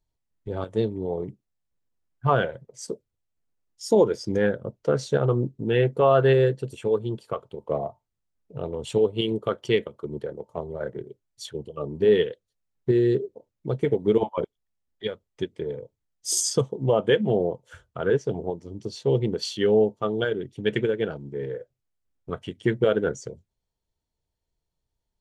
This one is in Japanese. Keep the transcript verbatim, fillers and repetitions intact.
いや、でも、はい。そ、そうですね。私、あの、メーカーでちょっと商品企画とか、あの、商品化計画みたいなのを考える仕事なんで、で、まあ、結構グローバルにやってて、そう、まあでも、あれですよ、もう本当、本当商品の仕様を考える、決めていくだけなんで、まあ結局あれなんですよ。